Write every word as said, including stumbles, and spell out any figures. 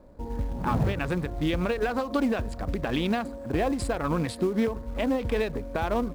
Apenas en septiembre, las autoridades capitalinas realizaron un estudio en el que detectaron